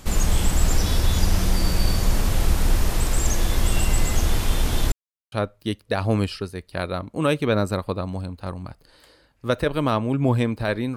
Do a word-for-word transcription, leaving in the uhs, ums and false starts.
شاید یک دهمش رو ذکر کردم، اونایی که به نظر خودم مهمتر اومد و طبق معمول مهمترین